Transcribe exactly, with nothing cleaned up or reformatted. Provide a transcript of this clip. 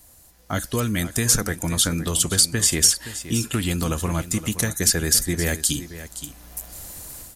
Actualmente se reconocen dos subespecies, incluyendo la forma típica que se describe aquí.